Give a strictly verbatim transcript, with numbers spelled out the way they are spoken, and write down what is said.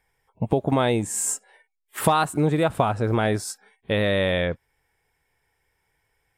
um pouco mais fácil, não diria fáceis, mas é,